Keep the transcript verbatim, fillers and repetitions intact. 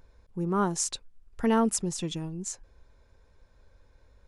"We must," pronounced Mister Jones.